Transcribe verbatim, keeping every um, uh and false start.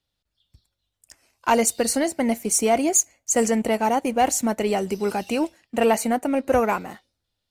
A les persones beneficiàries se'ls entregarà divers material divulgatiu relacionat amb el programa.